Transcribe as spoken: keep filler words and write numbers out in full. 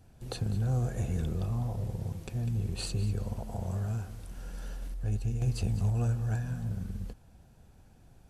To know a lull, can you see your aura radiating all around?